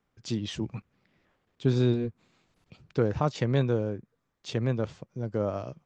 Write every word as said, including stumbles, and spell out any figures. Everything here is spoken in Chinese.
技术，就是对它前面的前面的那个